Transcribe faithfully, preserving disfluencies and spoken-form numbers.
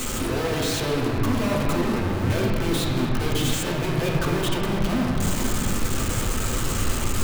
So, good afternoon. No person who purchased from him then caused a complaint.